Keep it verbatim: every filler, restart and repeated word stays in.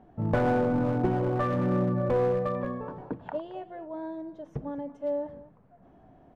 Hey everyone, just wanted to